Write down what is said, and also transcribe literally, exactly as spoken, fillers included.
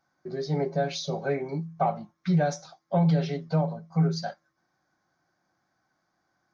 Le deuxième étage sont réunis par des pilastres engagés d'ordre colossal.